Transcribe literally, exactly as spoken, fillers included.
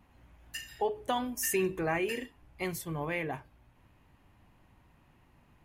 Upton Sinclair en su novela.